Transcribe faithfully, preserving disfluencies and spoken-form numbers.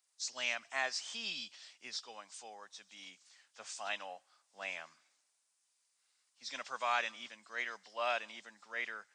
lamb as he is going forward to be the final lamb. He's going to provide an even greater blood, an even greater